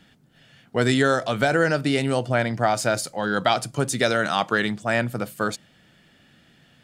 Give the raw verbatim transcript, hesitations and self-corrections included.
Whether you're a veteran of the annual planning process or you're about to put together an operating plan for the first